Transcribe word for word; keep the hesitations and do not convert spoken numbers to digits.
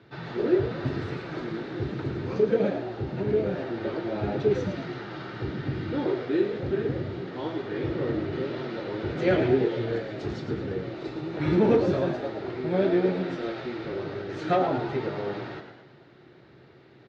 C'est vrai. No, they put it on the bank or put it on the oil. Yeah, just for free. What? What are you doing? It's not free for long. It's not on the ticket.